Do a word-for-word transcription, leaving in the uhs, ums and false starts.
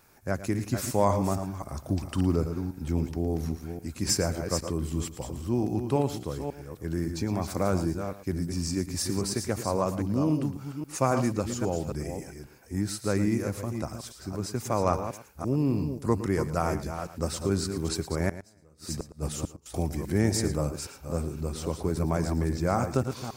É aquele que forma a cultura de um povo e que serve para todos os povos. O, o Tolstói, ele tinha uma frase que ele dizia que se você quer falar do mundo, fale da sua aldeia. Isso daí é fantástico. Se você falar com propriedade das coisas que você conhece, da sua convivência, da, da, da sua coisa mais imediata,